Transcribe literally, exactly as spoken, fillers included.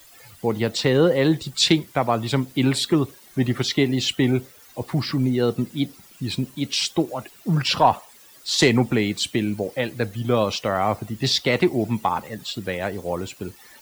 hvor de har taget alle de ting, der var ligesom elsket ved de forskellige spil, og fusioneret dem ind i sådan et stort ultra Xenoblade-spil, hvor alt er vildere og større, fordi det skal det åbenbart altid være i rollespil.